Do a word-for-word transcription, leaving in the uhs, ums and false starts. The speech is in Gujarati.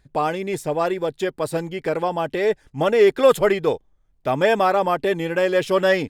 પાણીની સવારી વચ્ચે પસંદગી કરવા માટે મને એકલો છોડી દો. તમે મારા માટે નિર્ણય લેશો નહીં.